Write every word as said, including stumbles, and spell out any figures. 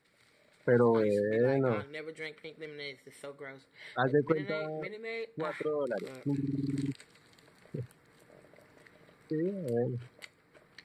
Pero bueno. Like, I've never drank pink lemonade. It's so gross. Haz de cuenta. Minute Maid, cuatro dólares. Sí, bueno.